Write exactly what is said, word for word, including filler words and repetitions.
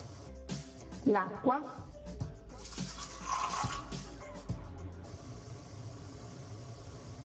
l'acqua,